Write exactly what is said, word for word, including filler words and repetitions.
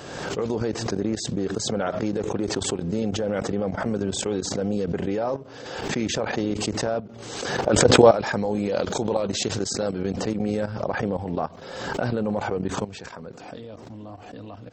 عضو هيئة التدريس بقسم العقيدة كلية أصول الدين جامعة الإمام محمد بن سعود الإسلامية بالرياض، في شرح كتاب الفتوى الحموية الكبرى للشيخ الإسلام ابن تيمية رحمه الله. أهلا ومرحبا بكم شيخ حمد. حياكم الله وحيا الله لك.